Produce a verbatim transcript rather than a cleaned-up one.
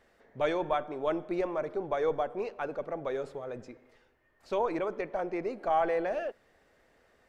Bio botany one PM வரைக்கும் bio botany, அதுக்கப்புறம் பயோசுவாலஜி. So இருபத்தெட்டாம் தேதி காலையில்